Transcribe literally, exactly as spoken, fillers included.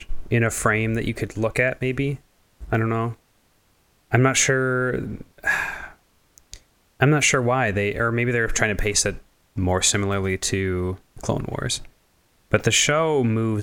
in a frame that you could look at, maybe. I don't know. I'm not sure. I'm not sure why they, or maybe they're trying to pace it more similarly to Clone Wars. But the show moves